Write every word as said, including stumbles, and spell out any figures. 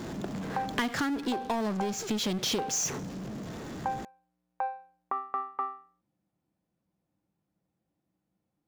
I can't eat all of these fish and chips.